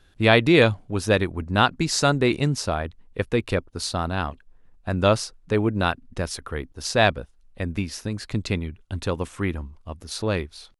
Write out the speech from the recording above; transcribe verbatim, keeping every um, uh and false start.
The idea was that it would not be Sunday inside if they kept the sun out, and thus they would not desecrate the Sabbath, and these things continued until the freedom of the slaves.